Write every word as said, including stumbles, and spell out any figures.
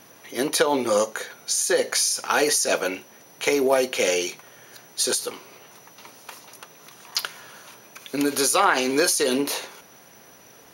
Intel N U C six i seven K Y K system. In the design, this end